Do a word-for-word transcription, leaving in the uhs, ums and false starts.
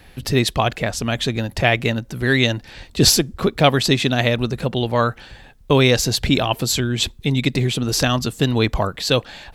today's podcast, I'm actually going to tag in at the very end just a quick conversation I had with a couple of our O A S S P officers, and you get to hear some of the sounds of Fenway Park. So